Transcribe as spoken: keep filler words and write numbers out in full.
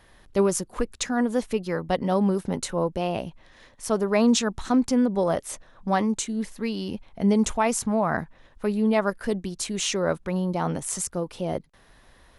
There was a quick turn of the figure, but no movement to obey. So the ranger pumped in the bullets, one, two, three, and then twice more, for you never could be too sure of bringing down the Cisco Kid.